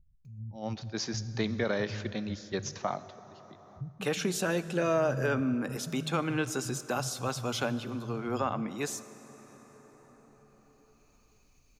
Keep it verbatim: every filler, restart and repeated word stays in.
Und das ist der Bereich, für den ich jetzt verantwortlich bin. Cash Recycler, ähm, S B-Terminals, das ist das, was wahrscheinlich unsere Hörer am ehesten